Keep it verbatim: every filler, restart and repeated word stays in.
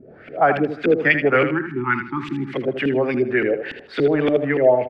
I just still can't get over it, and I'm so thankful that you're willing to do it. So we love you all.